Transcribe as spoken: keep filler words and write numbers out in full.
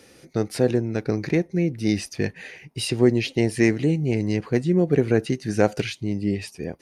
нацелен на конкретные действия, и сегодняшнее заявление необходимо превратить в завтрашние действия.